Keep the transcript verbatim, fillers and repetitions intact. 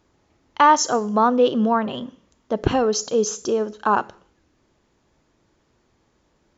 As of Monday morning, the post is still up.